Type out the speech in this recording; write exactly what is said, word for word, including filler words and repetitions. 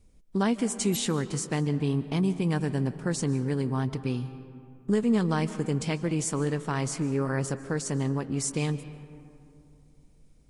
Life is too short to spend in being anything other than the person you really want to be. Living a life with integrity solidifies who you are as a person and what you stand for.